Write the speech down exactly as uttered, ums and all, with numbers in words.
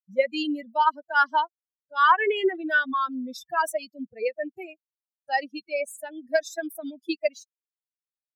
यदि निर्वाहकाः कारणेन विना मां निष्कासयितुं प्रयतन्ते तर्हि ते सङ्घर्षं सम्मुखीकरिष्यन्ति।